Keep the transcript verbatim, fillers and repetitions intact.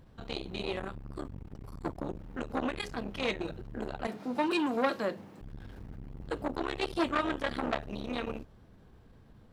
ปกติดีแล้วนะคือคือกูหรือกูไม่ได้สังเกตหรือหรืออะไรกูก็ไม่รู้อะแต่แต่กูก็ไม่ได้คิดว่ามันจะทำแบบนี้ไงมึง